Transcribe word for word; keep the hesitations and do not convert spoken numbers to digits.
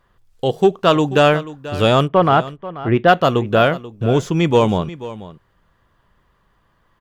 Ashok Talukdar, Jayanta Nath, Rita Talukdar, Mousumi Barman.